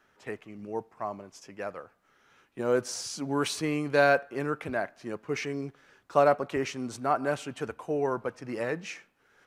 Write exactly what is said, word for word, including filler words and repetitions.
taking more prominence together. You know, it's, we're seeing that interconnect, you know, pushing cloud applications not necessarily to the core, but to the edge.